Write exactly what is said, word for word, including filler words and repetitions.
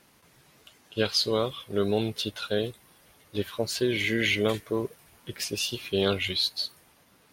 Hier soir, Le Monde titrait: Les Français jugent l'impôt excessif et injuste.